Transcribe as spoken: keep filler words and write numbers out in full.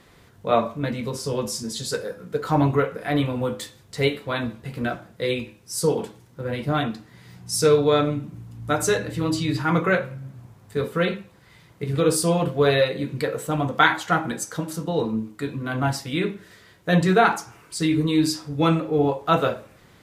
well, medieval swords. It's just a, the common grip that anyone would take when picking up a sword of any kind. So um, that's it. If you want to use hammer grip, feel free. If you've got a sword where you can get the thumb on the back strap and it's comfortable and good and nice for you, then do that. So you can use one or other.